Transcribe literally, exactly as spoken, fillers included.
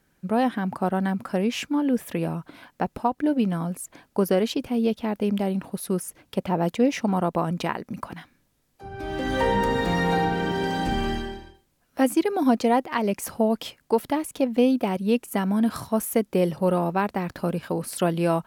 همراه همکارانم کاریشما لوثریا و پابلو وینالز گزارشی تهیه کرده ایم در این خصوص که توجه شما را به آن جلب می کنم. وزیر مهاجرت الکس هوک گفته است که وی در یک زمان خاص دلهره‌آور در تاریخ استرالیا